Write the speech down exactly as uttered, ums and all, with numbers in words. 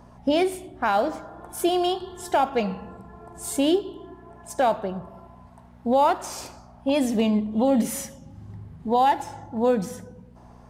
His house. See me stopping. See stopping. Watch his woods. Watch woods.